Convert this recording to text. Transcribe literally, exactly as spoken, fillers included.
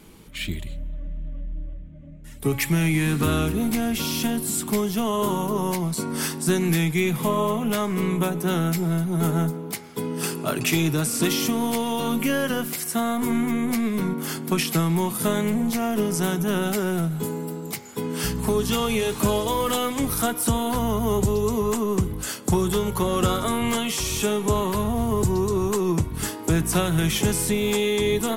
شیری. دکمه برگشت کجاست؟ زندگی حالم بده، هر کی دستشو گرفتم پشتم و خنجر زده. کجای کارم خطا بود، کدوم کارم اشتباه بود، به تهش رسیدم